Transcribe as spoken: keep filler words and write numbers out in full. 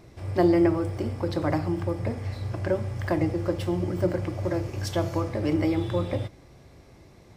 நல்லெண்ணெய் ஊற்றி கொஞ்சம் வடகம் போட்டு அப்புறம் கடுகு கொஞ்சம் உளுந்தம்பருப்பு கூட எக்ஸ்ட்ரா போட்டு வெந்தயம் போட்டு